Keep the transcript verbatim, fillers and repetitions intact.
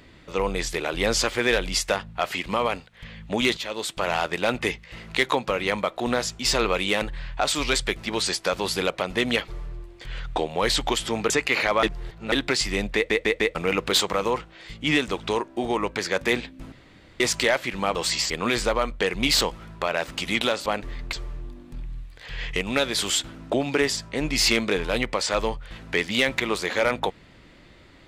Ladrones de la Alianza Federalista afirmaban, muy echados para adelante, que comprarían vacunas y salvarían a sus respectivos estados de la pandemia. Como es su costumbre, se quejaba del presidente Manuel López Obrador y del doctor Hugo López-Gatell. Es que afirmaba que no les daban permiso para adquirir las vacunas. En una de sus cumbres en diciembre del año pasado, pedían que los dejaran comprar